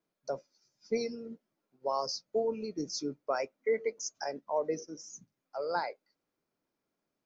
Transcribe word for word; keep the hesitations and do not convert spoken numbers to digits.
The film was poorly received by critics and audiences alike.